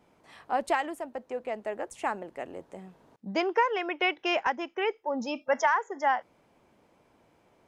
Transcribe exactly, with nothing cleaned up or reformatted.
चालू संपत्तियों के अंतर्गत शामिल कर लेते हैं। दिनकर लिमिटेड के अधिकृत पूंजी पचास हजार